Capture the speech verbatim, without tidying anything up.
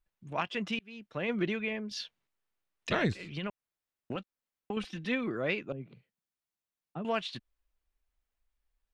watching T V, playing video games. Nice. You know what I'm supposed to do, right? Like, I watched